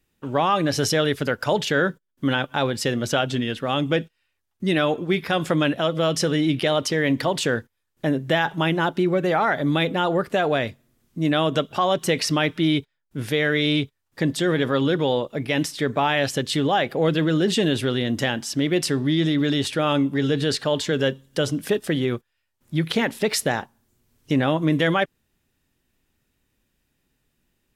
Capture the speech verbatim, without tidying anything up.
wrong necessarily for their culture. I mean, I, I would say the misogyny is wrong, but, you know, we come from a relatively egalitarian culture, and that might not be where they are. It might not work that way. You know, the politics might be very conservative or liberal against your bias that you like, or the religion is really intense. Maybe it's a really, really strong religious culture that doesn't fit for you. You can't fix that. You know, I mean, there might